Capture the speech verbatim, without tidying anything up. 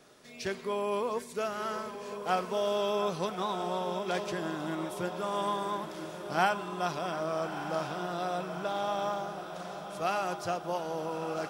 چه گفتم ارواح نالک الفدا الله الله الله فتبارک